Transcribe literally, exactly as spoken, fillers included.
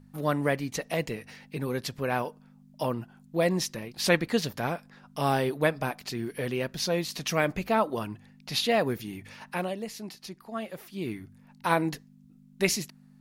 one ready to edit in order to put out on Wednesday. So because of that, I went back to early episodes to try and pick out one to share with you. And I listened to quite a few. And this is